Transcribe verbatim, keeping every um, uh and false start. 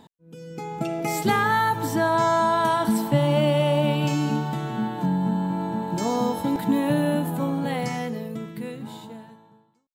Slaap zacht, vee. Nog een knuffel en een kusje.